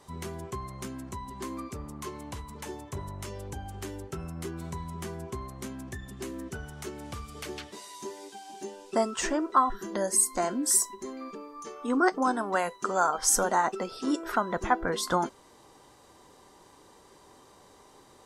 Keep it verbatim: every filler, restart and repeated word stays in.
Then trim off the stems. You might want to wear gloves so that the heat from the peppers don't